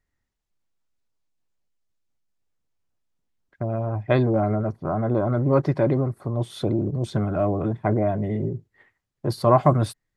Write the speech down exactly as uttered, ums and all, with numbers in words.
فحلو يعني. انا انا انا دلوقتي تقريبا في نص الموسم الاول ولا حاجه يعني. الصراحه